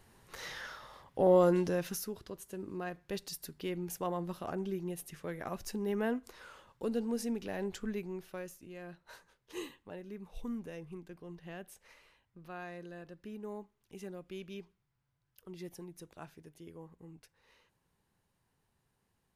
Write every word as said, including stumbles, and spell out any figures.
Und äh, versuche trotzdem mein Bestes zu geben. Es war mir einfach ein Anliegen, jetzt die Folge aufzunehmen. Und dann muss ich mich gleich entschuldigen, falls ihr meine lieben Hunde im Hintergrund hört, weil äh, der Bino ist ja noch ein Baby und ist jetzt noch nicht so brav wie der Diego. Und